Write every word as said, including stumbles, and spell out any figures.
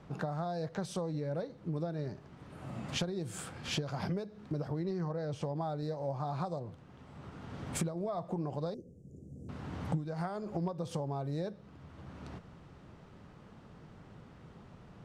kahaa ee ka soo yeeray mudane shariif sheekh axmed madaxweynihii hore ee Soomaaliya oo ha hadal filan waa ku noqday guud ahaan ummadda Soomaaliyeed